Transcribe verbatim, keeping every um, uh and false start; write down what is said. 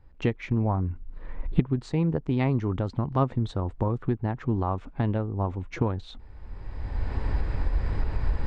Objection one. It would seem that the angel does not love himself both with natural love and a love of choice.